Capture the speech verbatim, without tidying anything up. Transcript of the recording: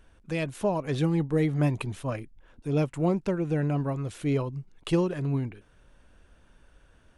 They had fought as only brave men can fight. They left one-third of their number on the field, killed and wounded.